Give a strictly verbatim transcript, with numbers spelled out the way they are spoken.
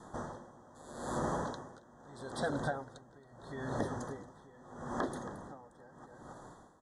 These are ten pound from B and Q, from B and Q.